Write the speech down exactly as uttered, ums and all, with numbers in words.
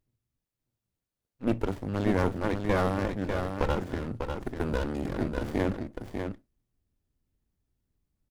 Mi personalidad no adecuada en la separación para que tendrá mi orientación.